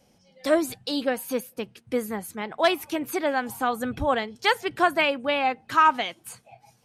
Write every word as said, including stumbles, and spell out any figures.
Those egotistic businessmen always consider themselves important just because they wear cravat.